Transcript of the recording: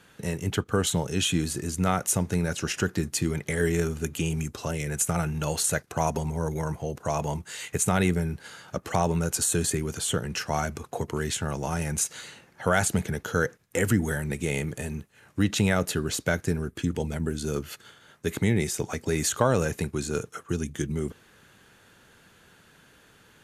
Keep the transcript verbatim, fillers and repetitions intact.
and interpersonal issues is not something that's restricted to an area of the game you play in. It's not a nullsec problem or a wormhole problem. It's not even a problem that's associated with a certain tribe, corporation, or alliance. Harassment can occur everywhere in the game, and reaching out to respected and reputable members of the community, so like Lady Scarlet, I think was a, a really good move.